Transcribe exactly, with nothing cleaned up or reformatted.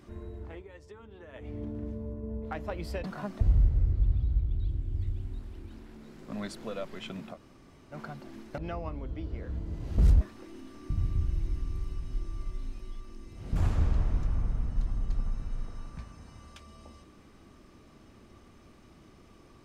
How you guys doing today? I thought you said contact. When we split up, we shouldn't talk. No contact. No one would be here.